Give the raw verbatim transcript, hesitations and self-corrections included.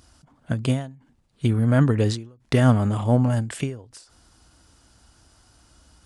Again, he remembered as he looked down on the homeland fields.